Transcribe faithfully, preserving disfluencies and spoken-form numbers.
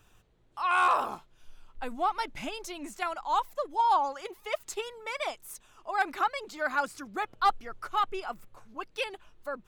Ah! I want my paintings down off the wall in fifteen minutes, or I'm coming to your house to rip up your copy of Quicken for